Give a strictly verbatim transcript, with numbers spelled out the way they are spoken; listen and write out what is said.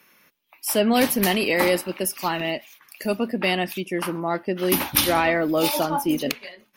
Similar to many areas with this climate, Copacabana features a markedly drier low-sun season.